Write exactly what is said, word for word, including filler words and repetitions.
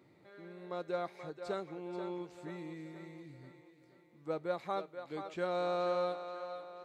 مدحته فيه وبحقك